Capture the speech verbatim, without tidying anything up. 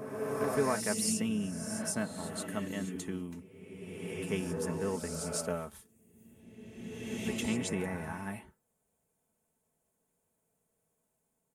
I feel like I've seen sentinels come into caves and buildings and stuff. They changed the A I.